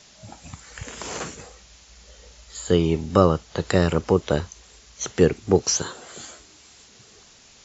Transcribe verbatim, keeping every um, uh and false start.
Заебала такая работа Сбербокса.